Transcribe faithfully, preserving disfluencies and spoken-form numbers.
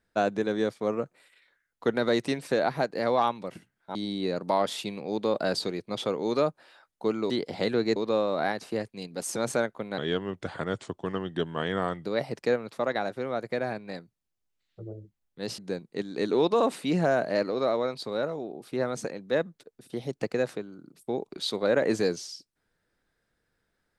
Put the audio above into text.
عدينا بيها في مرة. كنا بايتين في أحد، هو عنبر في أربعة وعشرين أوضة، آه سوري اتناشر أوضة. كله حلو جدا، أوضة قاعد فيها اتنين بس. مثلا كنا ايام امتحانات فكنا متجمعين عند واحد كده بنتفرج على فيلم وبعد كده هننام. تمام. ماشي جدا. ال- الأوضة فيها، الأوضة أولا صغيرة وفيها مثلا الباب في حتة كده في ال- فوق صغيرة إزاز.